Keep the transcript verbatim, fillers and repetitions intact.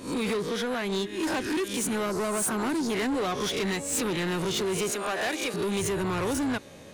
увел пожеланий. Их открытки сняла глава Самары Елена Лапушкина. Сегодня она вручила детям подарки в доме Деда Мороза на